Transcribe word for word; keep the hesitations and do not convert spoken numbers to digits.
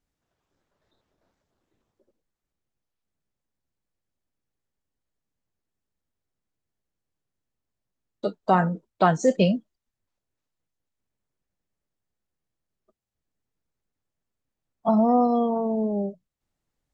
短短短视频。哦，